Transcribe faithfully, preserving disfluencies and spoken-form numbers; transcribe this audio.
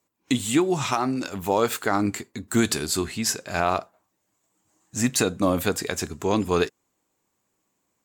Johann Wolfgang Goethe, so hieß er siebzehnhundertneunundvierzig, als er geboren wurde.